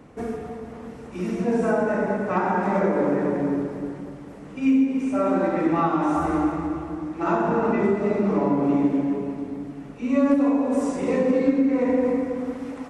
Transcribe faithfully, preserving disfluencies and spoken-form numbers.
Izrezate tante ore, chi sarebbe rimasti nato nei confronti? Io siete